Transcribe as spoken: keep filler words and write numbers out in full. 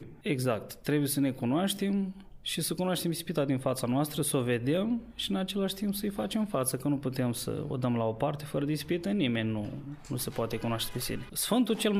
Exact. Trebuie să ne cunoaștem și să cunoaștem risipa din fața noastră, să o vedem și în același timp să-i facem față, că nu putem să o dăm la o parte fără risipită, nimeni nu, nu se poate cunoaște pe sine. Sfântul cel